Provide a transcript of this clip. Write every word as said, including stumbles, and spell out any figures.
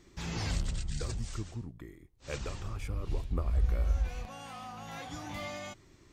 Davika Guruge and Natasha Ratnayaka.